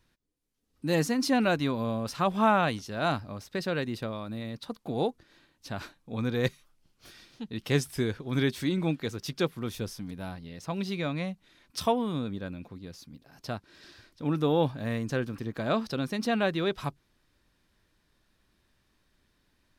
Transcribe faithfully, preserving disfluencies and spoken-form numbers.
네, 센치한 라디오 어, 사 화이자 어, 스페셜 에디션의 첫 곡. 자, 오늘의 게스트, 오늘의 주인공께서 직접 불러주셨습니다. 예, 성시경의 처음이라는 곡이었습니다. 자, 오늘도 에, 인사를 좀 드릴까요? 저는 센치한 라디오의 밥